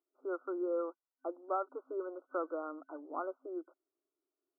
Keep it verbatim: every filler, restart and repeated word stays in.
cheer for you. I'd love to see you in this program. I want to see you